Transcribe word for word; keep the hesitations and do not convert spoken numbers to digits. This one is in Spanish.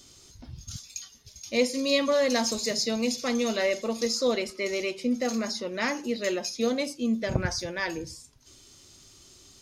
Es miembro de la Asociación Española de Profesores de Derecho Internacional y Relaciones Internacionales.